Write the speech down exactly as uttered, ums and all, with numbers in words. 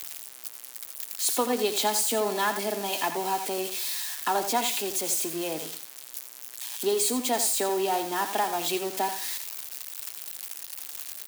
Spoveď je časťou nádhernej a bohatej, ale ťažkej cesty viery. Jej súčasťou je aj náprava života,